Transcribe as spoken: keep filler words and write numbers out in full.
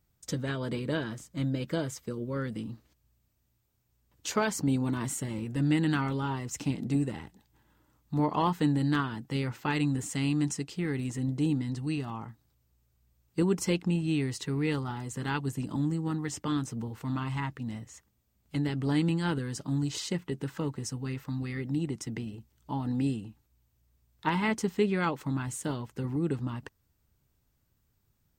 to validate us and make us feel worthy. Trust me when I say the men in our lives can't do that. More often than not, they are fighting the same insecurities and demons we are. It would take me years to realize that I was the only one responsible for my happiness, and that blaming others only shifted the focus away from where it needed to be, on me. I had to figure out for myself the root of my pain.